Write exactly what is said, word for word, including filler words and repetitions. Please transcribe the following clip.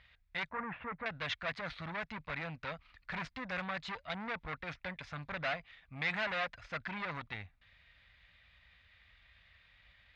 एकोणीसशेच्या दशकाच्या सुरुवातीपर्यंत ख्रिस्ती धर्माचे अन्य प्रोटेस्टंट संप्रदाय मेघालयात सक्रिय होते.